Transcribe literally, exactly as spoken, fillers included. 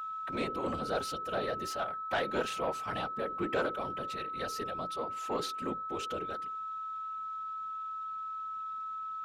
मे दोन हजार सतरा ह्या दिसा टायगर श्रॉफ हाणें आपल्या ट्विटर अकाउंटाचेर ह्या सिनेमाचो फर्स्ट लूक पोस्टर घातलो.